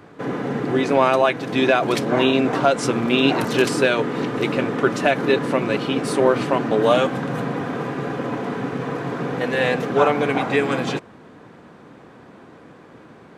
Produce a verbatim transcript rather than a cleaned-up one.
The reason why I like to do that with lean cuts of meat is just so it can protect it from the heat source from below. And then what I'm going to be doing is just